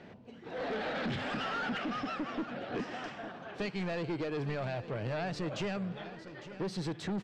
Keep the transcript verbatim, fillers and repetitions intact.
Thinking that he could get his meal half price. And I said, Jim, this is a two